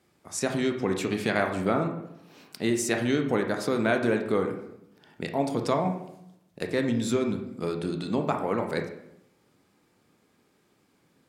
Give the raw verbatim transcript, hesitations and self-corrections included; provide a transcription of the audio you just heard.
Sérieux pour les turiféraires du vin et sérieux pour les personnes malades de l'alcool. Mais entre-temps, il y a quand même une zone de, de non-parole, en fait.